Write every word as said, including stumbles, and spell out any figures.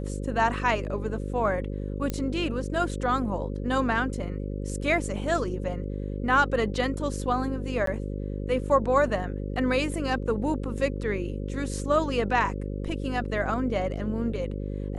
depths to that height over the ford, which indeed was no stronghold, no mountain, scarce a hill even, naught but a gentle swelling of the earth, they forbore them, and raising up the whoop of victory, drew slowly aback, picking up their own dead and wounded,